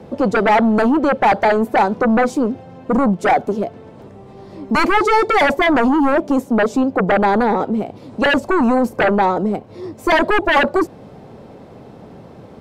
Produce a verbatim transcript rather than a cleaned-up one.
के जवाब नहीं दे पाता इंसान तो मशीन रुक जाती है। देखा जाए तो ऐसा नहीं है कि इस मशीन को बनाना आम है या इसको यूज करना आम है। सड़कों पर कुछ